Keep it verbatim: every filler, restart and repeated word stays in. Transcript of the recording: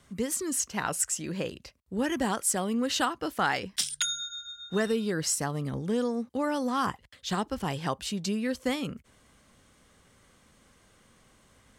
business tasks you hate? What about selling with Shopify? Whether you're selling a little or a lot, Shopify helps you do your thing.